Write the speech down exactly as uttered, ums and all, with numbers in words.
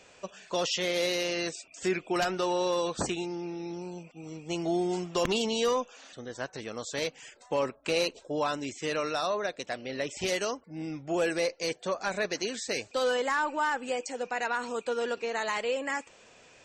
coches circulando sin ningún dominio. Es un desastre. Yo no sé por qué cuando hicieron la obra, que también la hicieron, vuelve esto a repetirse. Todo el agua había echado para abajo todo lo que era la arena.